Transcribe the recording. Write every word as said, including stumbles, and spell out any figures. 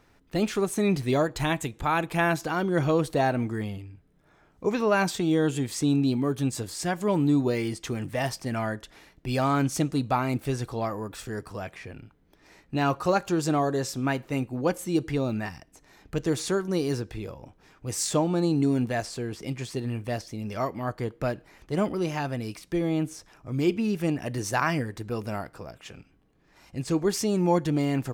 Thanks for listening to the Art Tactic Podcast. I'm your host, Adam Green. Over the last few years, we've seen the emergence of several new ways to invest in art beyond simply buying physical artworks for your collection. Now, collectors and artists might think, what's the appeal in that? But there certainly is appeal, with so many new investors interested in investing in the art market, but they don't really have any experience or maybe even a desire to build an art collection. And so we're seeing more demand for